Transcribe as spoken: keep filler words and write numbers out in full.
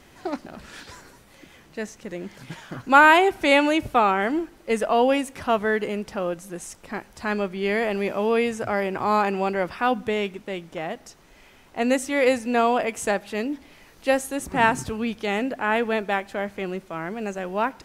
No. Just kidding. My family farm is always covered in toads this time of year, and we always are in awe and wonder of how big they get. And this year is no exception. Just this past weekend, I went back to our family farm, and as I walked